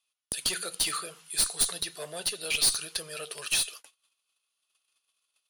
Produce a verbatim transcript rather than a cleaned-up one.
таких как тихое, искусная дипломатия, даже скрытое миротворчество.